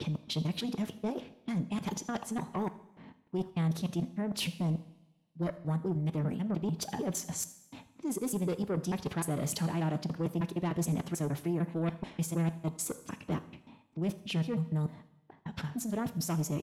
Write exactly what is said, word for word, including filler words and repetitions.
connection actually every day, and, and that's not, it's not all. We can can't even term treatment. What one will never remember to be just. This is even the hyper deactive process to I ought to with think about this in episode three or four. I said where I sit back back with your no. This is what I'm sorry say.